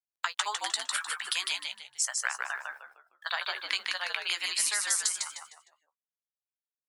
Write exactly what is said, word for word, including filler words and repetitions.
I told him from the beginning, says Rattler, that I didn't think that I could be of any service to him.